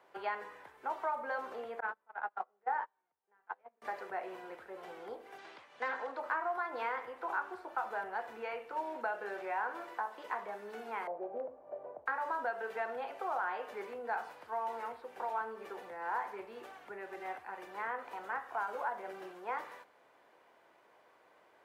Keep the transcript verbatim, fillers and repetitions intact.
kalian no problem ini transfer atau enggak, nah kalian bisa cobain lip cream ini. Nah untuk aromanya itu aku suka banget, dia itu bubblegum tapi ada minyak. Jadi aroma bubblegumnya itu light, jadi nggak strong yang super wangi gitu, enggak. Jadi benar-benar ringan, enak, lalu ada minyak.